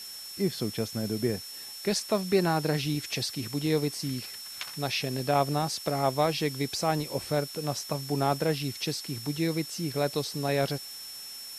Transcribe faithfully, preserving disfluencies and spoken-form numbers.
I v současné době. Ke stavbě nádraží v Českých Budějovicích. Naše nedávná zpráva, že k vypsání ofert na stavbu nádraží v Českých Budějovicích letos na jaře